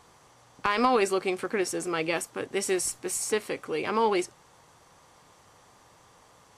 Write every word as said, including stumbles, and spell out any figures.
I'm always looking for criticism, I guess, but this is specifically, I'm always